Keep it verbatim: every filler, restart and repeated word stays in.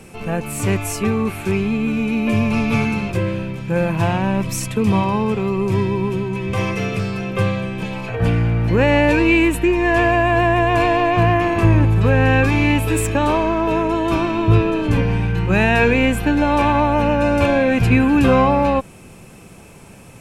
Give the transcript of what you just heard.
that sets you free. Perhaps tomorrow. Where is the earth? Where is the sky? Where is the light you love?